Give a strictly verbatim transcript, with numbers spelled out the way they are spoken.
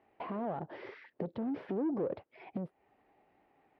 power that don't feel good. And